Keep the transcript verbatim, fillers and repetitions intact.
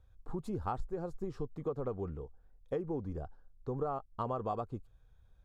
ফুচি হাসতে হাসতেই সত্যি কথাটা বলল, এই বৌদিরা, তোমরা আমার বাবাকে